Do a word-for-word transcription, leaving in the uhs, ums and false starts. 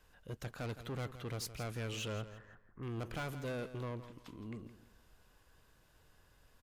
taka lektura, która sprawia, że naprawdę no,